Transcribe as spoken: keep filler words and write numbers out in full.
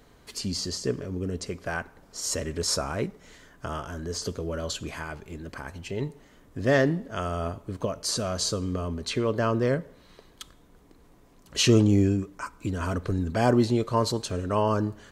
T system, and we're going to take that, set it aside, uh, and let's look at what else we have in the packaging. Then uh, we've got uh, some uh, material down there showing you, you know, how to put in the batteries in your console, turn it on,